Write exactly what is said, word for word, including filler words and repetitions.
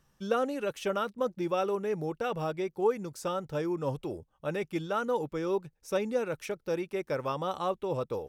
કિલ્લાની રક્ષણાત્મક દિવાલોને મોટાભાગે કોઈ નુકસાન થયું નહોતું અને કિલ્લાનો ઉપયોગ સૈન્ય રક્ષક તરીકે કરવામાં આવતો હતો.